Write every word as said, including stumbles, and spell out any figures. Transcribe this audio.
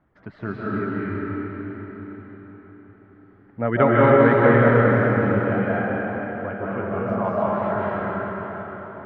to serve you. Now we don't want to make